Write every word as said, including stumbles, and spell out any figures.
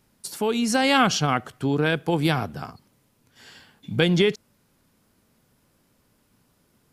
proroctwo Izajasza, które powiada: będziecie